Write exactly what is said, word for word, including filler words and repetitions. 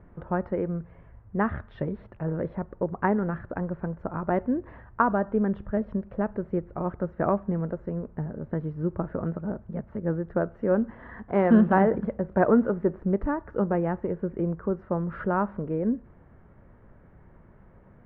Und heute eben Nachtschicht, also ich habe um ein Uhr nachts angefangen zu arbeiten, aber dementsprechend klappt es jetzt auch, dass wir aufnehmen und deswegen, äh, das ist natürlich super für unsere jetzige Situation, ähm, mhm. weil ich, es, bei uns ist es jetzt mittags und bei Yassi ist es eben kurz vorm Schlafengehen.